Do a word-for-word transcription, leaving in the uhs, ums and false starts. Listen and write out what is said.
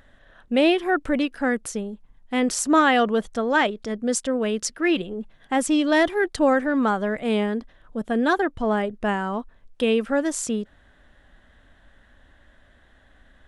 made her pretty curtsy, and smiled with delight at Mister Waite's greeting as he led her toward her mother and, with another polite bow, gave her the seat.